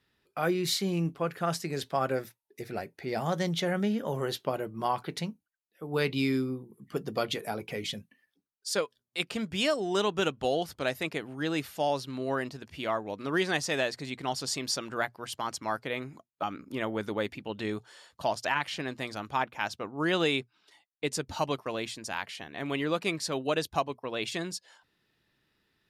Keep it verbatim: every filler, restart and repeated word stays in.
Are you seeing podcasting as part of, if you like, P R then, Jeremy, or as part of marketing? Where do you put the budget allocation? So it can be a little bit of both, but I think it really falls more into the P R world. And the reason I say that is because you can also see some direct response marketing, um, you know, with the way people do calls to action and things on podcasts. But really, it's a public relations action. And when you're looking, so what is public relations?